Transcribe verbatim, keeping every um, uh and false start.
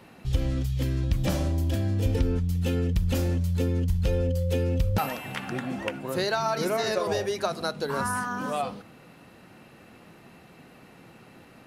フェラーリ製のベビーカーとなっております。